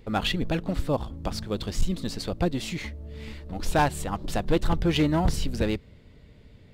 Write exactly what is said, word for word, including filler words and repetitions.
marcher, mais pas le confort, parce que votre Sims ne s'assoit pas dessus. Donc ça, c'est un, ça peut être un peu gênant si vous avez